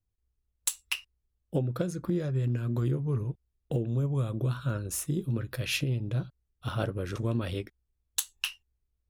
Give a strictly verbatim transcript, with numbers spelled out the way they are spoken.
Omukazi ku yaabaire naagoya oburo obumwe bwagwa ahansi omuri kashenda aha rubaju rw'amahega.